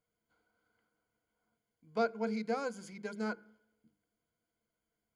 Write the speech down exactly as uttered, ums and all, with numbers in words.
But what he does is he does not